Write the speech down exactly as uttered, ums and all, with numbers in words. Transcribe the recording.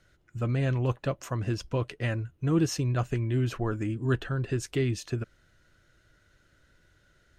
The man looked up from his book and, noticing nothing newsworthy, returned his gaze to the